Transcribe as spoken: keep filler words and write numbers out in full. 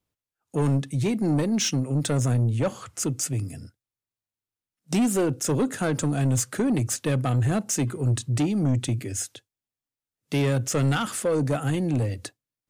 und jeden Menschen unter sein Joch zu zwingen. Diese Zurückhaltung eines Königs, der barmherzig und demütig ist, der zur Nachfolge einlädt,